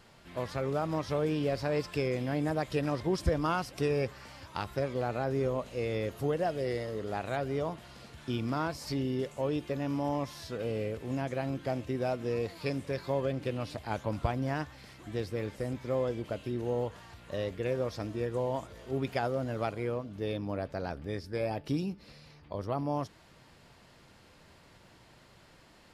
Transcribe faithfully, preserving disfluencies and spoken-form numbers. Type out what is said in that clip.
Os saludamos hoy, ya sabéis que no hay nada que nos guste más que hacer la radio eh, fuera de la radio, y más si hoy tenemos eh, una gran cantidad de gente joven que nos acompaña desde el Centro Educativo eh, Gredos San Diego, ubicado en el barrio de Moratalaz. Desde aquí os vamos